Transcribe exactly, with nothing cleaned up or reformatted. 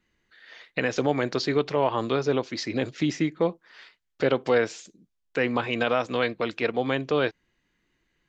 En ese momento sigo trabajando desde la oficina en físico, pero pues te imaginarás, ¿no? En cualquier momento